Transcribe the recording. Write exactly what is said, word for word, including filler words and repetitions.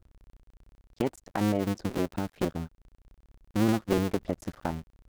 Jetzt anmelden zum Oper Vierer. Nur noch wenige Plätze frei.